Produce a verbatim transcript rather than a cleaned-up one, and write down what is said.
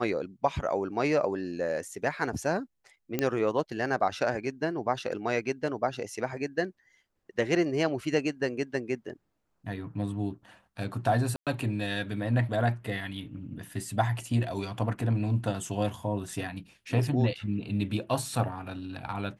البحر أو المَيّة أو ال السباحة نفسها من الرياضات اللي أنا باعشقها جدًا، وباعشق المَيّة جدًا، وباعشق السباحة جدًا، ده غير إن هي مفيدة جدًا، جدًا، جدًا. ايوه مظبوط. آه، كنت عايز اسالك ان بما انك بقالك يعني في السباحه كتير او يعتبر كده من وانت صغير خالص، يعني شايف ان مضبوط. ان ان بيأثر على ال... على